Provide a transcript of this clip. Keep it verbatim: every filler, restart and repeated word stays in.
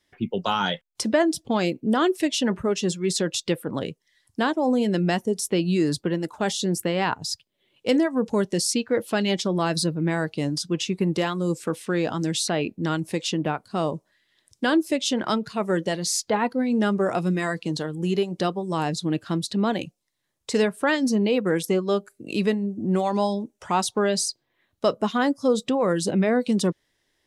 people buy. To Ben's point, nonfiction approaches research differently, not only in the methods they use, but in the questions they ask. In their report, The Secret Financial Lives of Americans, which you can download for free on their site, nonfiction dot co, nonfiction uncovered that a staggering number of Americans are leading double lives when it comes to money. To their friends and neighbors, they look even normal, prosperous, but behind closed doors, Americans are